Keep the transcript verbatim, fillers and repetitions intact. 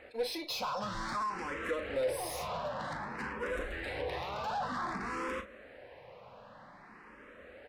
Was she challenged? Oh my goodness.